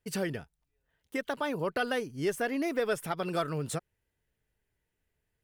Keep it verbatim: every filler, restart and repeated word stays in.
छैन। के तपाईँ होटललाई यसरी नै व्यवस्थापन गर्नुहुन्छ?